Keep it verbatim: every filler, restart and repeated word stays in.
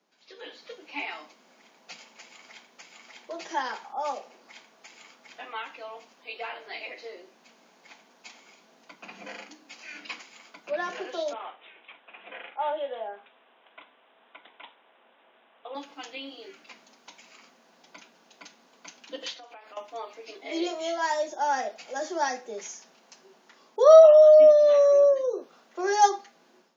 Stupid, stupid cow. What cow? Oh. And Michael, he died in the air too. What I put those? Oh, here they are. I lost my dinghy. Put the stuff back off on a freaking edge. You didn't realize? Alright, let's write this. Woo! For real?